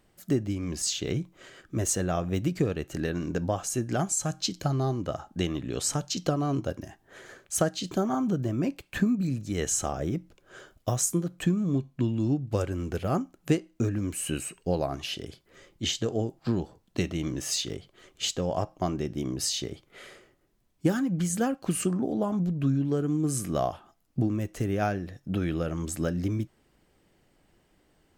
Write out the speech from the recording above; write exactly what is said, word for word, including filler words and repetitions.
dediğimiz şey mesela Vedik öğretilerinde bahsedilen Satchitananda deniliyor. Satchitananda ne? Satchitananda demek tüm bilgiye sahip, aslında tüm mutluluğu barındıran ve ölümsüz olan şey. İşte o ruh dediğimiz şey. İşte o Atman dediğimiz şey. Yani bizler kusurlu olan bu duyularımızla, bu materyal duyularımızla, limit